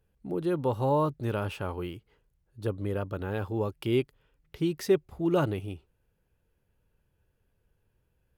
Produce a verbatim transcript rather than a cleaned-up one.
मुझे बहुत निराशा हुई जब मेरा बनाया हुआ केक ठीक से फूला नहीं।